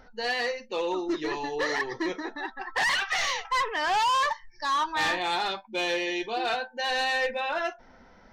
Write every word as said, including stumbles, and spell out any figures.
để tu dù nữa con mà happy birthday birthday